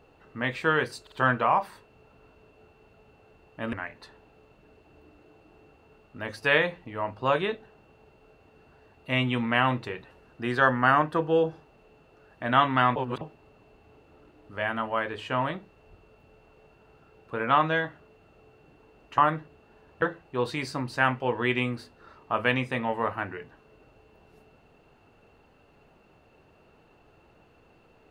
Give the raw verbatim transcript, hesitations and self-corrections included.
Make sure it's turned off. And night. Next day, you unplug it and you mount it. These are mountable and unmountable. Vanna White is showing. Put it on there. Turn. You'll see some sample readings of anything over one hundred.